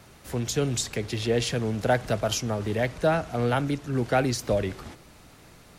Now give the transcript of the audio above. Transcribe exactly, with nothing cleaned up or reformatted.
Funcions que exigeixen un tracte personal directe en l'àmbit local històric.